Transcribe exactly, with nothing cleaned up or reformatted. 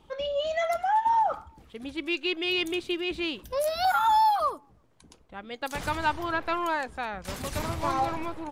Manihina naman ako! Si Missy Biggy, Missy Missy! No! Ya me está pescando la pura taruga esa.